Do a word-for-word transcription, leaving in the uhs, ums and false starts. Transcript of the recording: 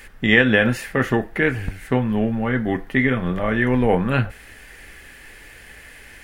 en lens for sukker, som nå må jeg bort til Grønnelag og låne.